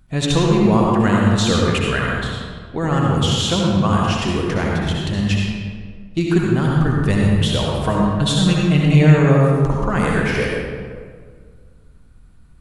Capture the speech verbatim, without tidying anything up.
As Toby walked around the circus grounds, whereon was so much to attract his attention, he could not prevent himself from assuming an air of proprietorship.